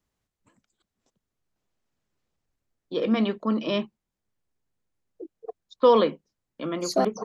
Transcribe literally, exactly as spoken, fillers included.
يا اما يكون ايه solid، يا اما يكون liquid